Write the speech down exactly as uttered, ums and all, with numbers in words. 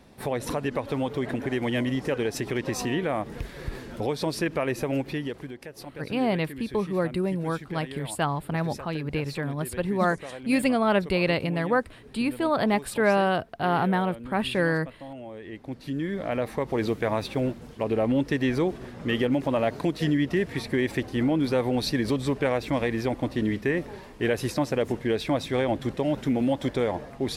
Forestras départementaux, y compris des moyens militaires de la sécurité civile. Recensé par les savants-pompiers, il y a plus de quatre cents personnes. In if people who are doing work like yourself, and I won't call you a data journalist, but who are using a lot of data in their work, do you feel an extra uh, amount of pressure? Et continue à la fois pour les opérations lors de la montée des eaux, mais également pendant la continuité, puisque effectivement nous avons aussi les autres opérations à réaliser en continuité et l'assistance à la population assurée en tout temps, tout moment, toute heure aussi.